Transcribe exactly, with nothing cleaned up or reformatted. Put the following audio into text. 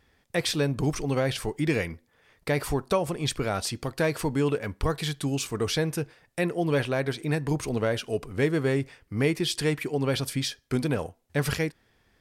Excellent beroepsonderwijs voor iedereen. Kijk voor tal van inspiratie, praktijkvoorbeelden en praktische tools voor docenten en onderwijsleiders in het beroepsonderwijs op w w w punt metis onderwijsadvies punt n l. En vergeet